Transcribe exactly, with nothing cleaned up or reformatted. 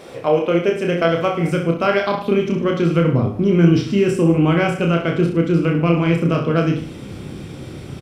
autoritățile care fac executare absolut niciun proces verbal. Nimeni nu știe să urmărească dacă acest proces verbal mai este datorat de